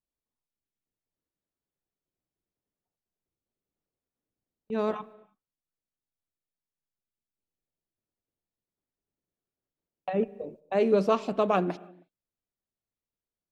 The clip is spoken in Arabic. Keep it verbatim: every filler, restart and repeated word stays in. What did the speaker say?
يا رب. ايوه ايوه صح طبعا.